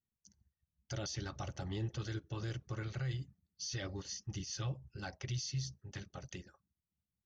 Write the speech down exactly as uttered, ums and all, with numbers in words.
Tras el apartamiento del poder por el rey, se agudizó la crisis del partido.